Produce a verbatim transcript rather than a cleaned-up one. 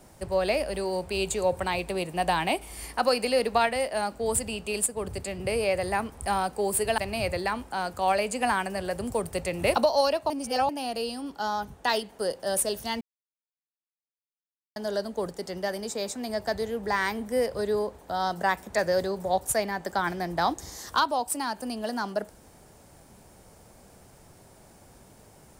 ഇതുപോലെ ഒരു page open ആയിട്ട് വരുന്നതാണ്. അപ്പോൾ ഇതിൽ ഒരുപാട് കോഴ്സ് ഡീറ്റെയിൽസ് കൊടുത്തിട്ടുണ്ട്, ഏതെല്ലാം കോഴ്സുകൾ തന്നെ ഏതെല്ലാം കോളേജുകളാണെന്നുള്ളതും കൊടുത്തിട്ടുണ്ട്. അപ്പോൾ ഓരോ നേരെയും ടൈപ്പ് സെൽഫ് ഫിനാൻസ് എന്നുള്ളതും കൊടുത്തിട്ടുണ്ട്. അതിന് ശേഷം നിങ്ങൾക്ക് അതൊരു ബ്ലാങ്ക് ഒരു ബ്രാക്കറ്റ്, അത് ഒരു ബോക്സ് അതിനകത്ത് കാണുന്നുണ്ടാവും. ആ ബോക്സിനകത്ത് നിങ്ങൾ നമ്പർ